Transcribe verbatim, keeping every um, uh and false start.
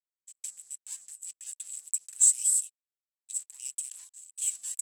Ήταν πάντα δίπλα του για να την προσέχει. Για πολύ καιρό είχε ανάγκη